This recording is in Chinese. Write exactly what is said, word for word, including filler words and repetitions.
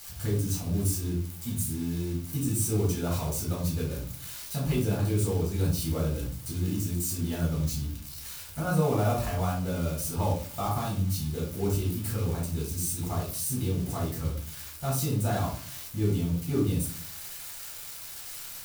可以一直重复吃，一直一直吃我觉得好吃的东西的人。像佩珍，他就说我是一个很奇怪的人，就是一直吃一样的东西。那那时候我来到台湾的时候，八方云集的锅贴一颗我还记得是四块，四点五块一颗。到现在哦，六点六点